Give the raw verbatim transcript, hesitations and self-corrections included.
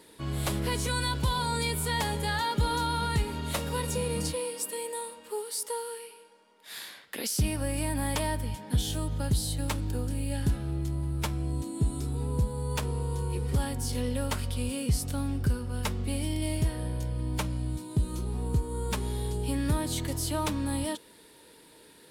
Хочу наполниться тобой, в квартире чистой, но пустой. Красивые наряды ношу повсюду я, и платья легкие из тонкого белья, и ночка темная.